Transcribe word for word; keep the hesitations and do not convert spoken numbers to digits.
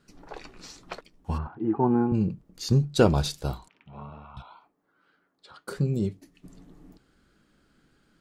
와, 이거는 진짜 맛있다. 와, 자, 큰 입.